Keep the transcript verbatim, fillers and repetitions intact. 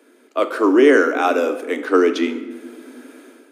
a career out of encouraging